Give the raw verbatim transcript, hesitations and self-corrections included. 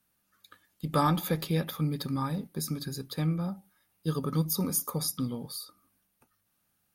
Die Bahn verkehrt von Mitte Mai bis Mitte September, ihre Benutzung ist kostenlos.